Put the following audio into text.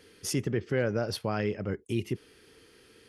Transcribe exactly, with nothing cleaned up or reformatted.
See, to be fair, that's why about eighty